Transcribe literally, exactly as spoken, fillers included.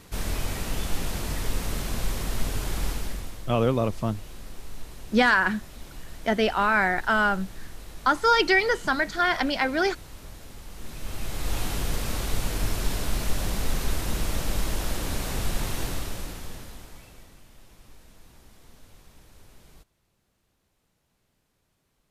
Oh, they're a lot of fun. Yeah. Yeah, they are. Um, also, like, during the summertime, I mean, I really...